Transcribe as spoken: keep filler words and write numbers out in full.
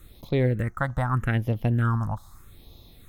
clear that Greg Ballantyne's a phenomenal